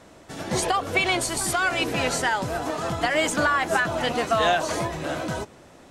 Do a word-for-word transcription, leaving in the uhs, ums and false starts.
Stop feeling so sorry for yourself. There is life after divorce. Yeah.